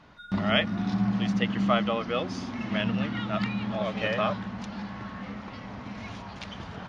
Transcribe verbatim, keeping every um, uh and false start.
All right. Please take your five dollar bills randomly, not all okay. from the top.